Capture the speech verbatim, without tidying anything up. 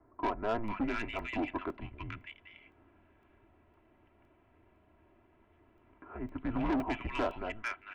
ก่อนหน้านี้ก็ยังทำตัวปกติดีใครจะไปรู้ว่าเขาคิดแบบนั้น